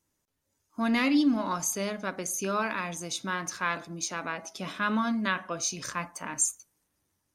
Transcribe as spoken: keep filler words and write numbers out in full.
هنری معاصر و بسیار ارزشمند خلق میشود که همان نقاشی خط است.